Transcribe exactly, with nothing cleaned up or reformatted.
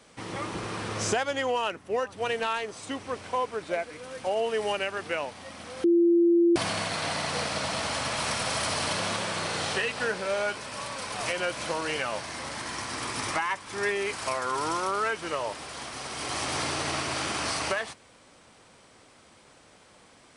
seventy-one, four twenty-nine Super Cobra Jet, only one ever built. Shaker hood in a Torino. Factory original. Special.